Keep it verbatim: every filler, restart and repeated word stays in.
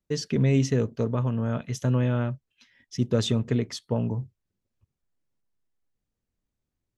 Entonces, ¿qué me dice, doctor, bajo nueva, esta nueva situación que le expongo?